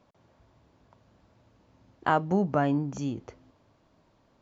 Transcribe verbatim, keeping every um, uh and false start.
абу бандит